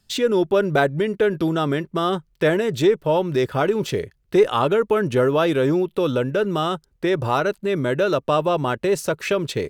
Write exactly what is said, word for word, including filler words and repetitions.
Asian open badminton ટૂર્નામેન્ટમાં, તેણે જે ફોર્મ દેખાડ્યું છે, તે આગળ પણ જળવાઈ રહ્યું તો લંડનમાં, તે ભારતને મેડલ અપાવવા માટે સક્ષમ છે.